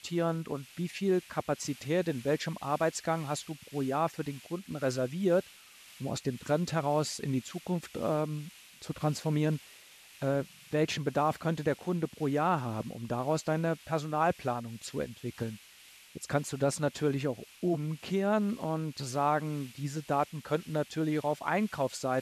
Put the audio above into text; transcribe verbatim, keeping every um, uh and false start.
rotierend und wie viel Kapazität in welchem Arbeitsgang hast du pro Jahr für den Kunden reserviert, um aus dem Trend heraus in die Zukunft ähm, zu transformieren? Äh, welchen Bedarf könnte der Kunde pro Jahr haben, um daraus deine Personalplanung zu entwickeln? Jetzt kannst du das natürlich auch umkehren und sagen, diese Daten könnten natürlich auch auf Einkaufsseite